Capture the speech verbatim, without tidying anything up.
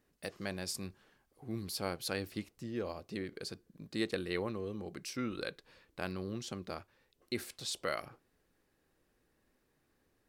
at man er sådan, uh, så, så er jeg vigtig, og det, altså, det, at jeg laver noget, må betyde, at der er nogen, som der efterspørger